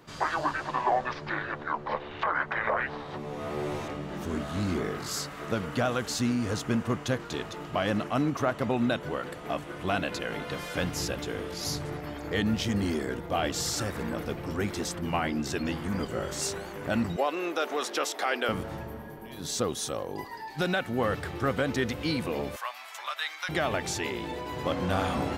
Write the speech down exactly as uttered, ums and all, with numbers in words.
Were you ready for the longest day of your pathetic life? For years, the galaxy has been protected by an uncrackable network of planetary defense centers. Engineered by seven of the greatest minds in the universe, and one that was just kind of so-so. The network prevented evil from flooding the galaxy. But now,